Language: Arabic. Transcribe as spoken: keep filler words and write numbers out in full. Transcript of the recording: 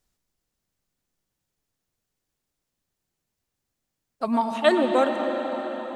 طب ما هو حلو برضه.